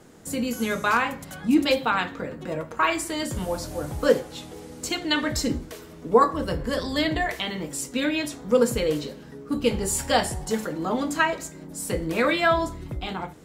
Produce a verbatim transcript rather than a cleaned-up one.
cities nearby, you may find better prices, more square footage. Tip number two, work with a good lender and an experienced real estate agent who can discuss different loan types, scenarios, and are